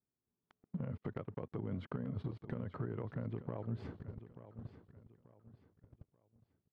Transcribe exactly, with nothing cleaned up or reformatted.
I forgot about the windscreen. This is going to create all kinds of problems.